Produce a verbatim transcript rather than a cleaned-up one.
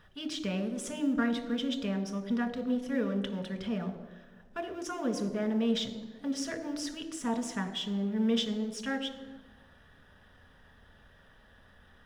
Each day the same bright British damsel conducted me through and told her tale, but it was always with animation, and a certain sweet satisfaction in her mission and starch